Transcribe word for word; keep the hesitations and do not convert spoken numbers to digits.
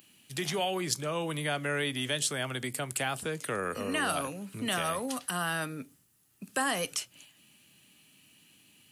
Did you always know when you got married, eventually I'm going to become Catholic? or, or No, okay. no. Um, but